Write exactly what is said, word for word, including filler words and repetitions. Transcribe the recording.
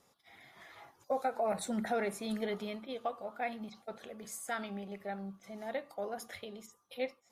კოკა-კოლას უმთავრესი ინგრედიენტი იყო კოკაინის ფოთლების სამი მილიგრამი მცენარე კოლას თხილის ერთ